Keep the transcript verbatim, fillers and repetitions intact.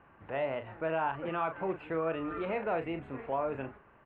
bad. But, uh, you know, I pulled through it, and you have those ebbs and flows, and